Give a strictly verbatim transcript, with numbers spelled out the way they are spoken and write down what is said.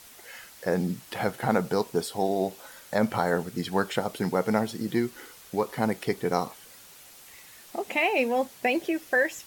and have kind of built this whole empire with these workshops and webinars that you do. What kind of kicked it off? Okay, well, thank you first